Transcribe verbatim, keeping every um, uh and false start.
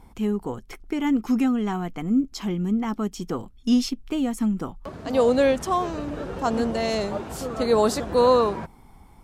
데우고 특별한 구경을 나왔다는 젊은 아버지도 이십 대 여성도. 아니 오늘 처음 봤는데 되게 멋있고